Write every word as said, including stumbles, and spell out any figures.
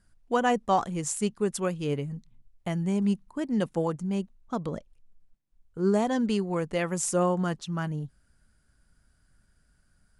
what I thought his secrets were hidden, and them he couldn't afford to make public. Let 'em be worth ever so much money.